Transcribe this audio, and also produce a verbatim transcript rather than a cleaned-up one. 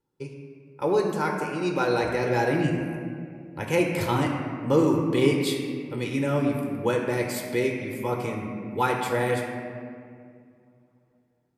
I wouldn't talk to anybody like that about anything. Like, hey, cunt, move, bitch. I mean, you know, you wetback spick, you fucking white trash.